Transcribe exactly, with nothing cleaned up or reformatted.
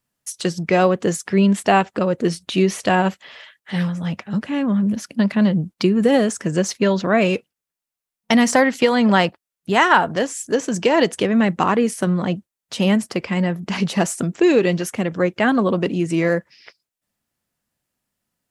just go with this green stuff, go with this juice stuff. And I was like, okay, well, I'm just going to kind of do this because this feels right. And I started feeling like, yeah, this, this is good. It's giving my body some like chance to kind of digest some food and just kind of break down a little bit easier.